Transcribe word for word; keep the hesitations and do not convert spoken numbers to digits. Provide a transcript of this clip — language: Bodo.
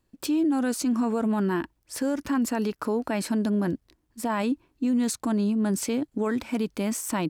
थि नरसिंहवर्मनआ शोर थानसालिखौ गायसनदोंमोन, जाय इउनेस्क'नि मोनसे वर्ल्ड हेरिटेज साइट।